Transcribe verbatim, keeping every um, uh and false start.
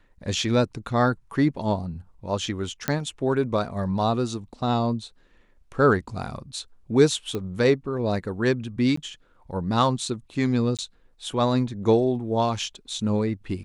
as she let the car creep on while she was transported by armadas of clouds, prairie clouds, wisps of vapor like a ribbed beach, or mounts of cumulus swelling to gold-washed snowy peaks.